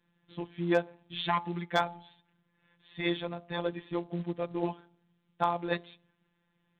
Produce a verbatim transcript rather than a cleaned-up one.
Sofia já publicados, seja na tela de seu computador, tablet,